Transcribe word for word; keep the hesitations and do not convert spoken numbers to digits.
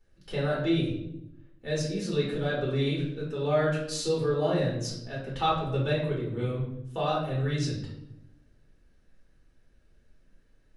Cannot be. As easily could I believe that the large silver lions at the top of the banqueting room thought and reasoned.